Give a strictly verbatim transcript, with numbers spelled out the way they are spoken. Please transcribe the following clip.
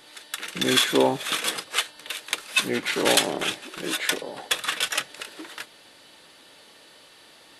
neutral, neutral, neutral.